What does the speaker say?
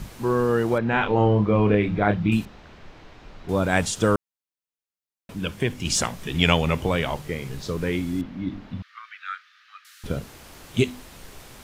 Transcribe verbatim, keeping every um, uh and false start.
Brr, it wasn't that long ago they got beat. What, I'd stir the fifty-something, you know, in a playoff game. And so they... You, you probably not want to get